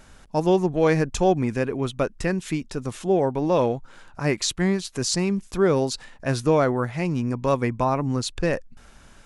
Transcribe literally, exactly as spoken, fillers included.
Although the boy had told me that it was but ten feet to the floor below, I experienced the same thrills as though I were hanging above a bottomless pit.